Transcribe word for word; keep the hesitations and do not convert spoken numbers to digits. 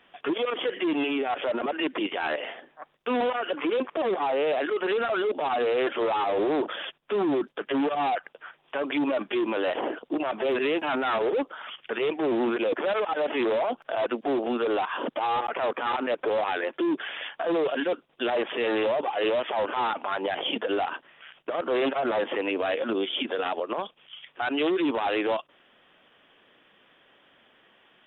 ဒီလိုစစ်တီနေတာဆိုတော့နံပါတ်တစ်ပြကြတယ်သူကသတင်းပို့ပါတယ်အလို့သတင်းတော့လုပ်ပါတယ်ဆိုတာကိုသူ့သူက document ပေးမလဲဥမာဘယ်သတင်းဌာနကိုသတင်းပို့ဘူးလဲဖျက်လာလဲပြီးတော့အဲသူပို့ဘူးလားဒါထောက်ထားနဲ့ပြောရတယ်သူအဲ့လိုအလွတ် license ရောဗာရောဆောင်ထားပါညာရှိသလားနော်သတင်းဌာန license တွေပါအဲ့လိုရှိသလားပေါ့နော်ဒါမျိုးတွေပါတွေတော့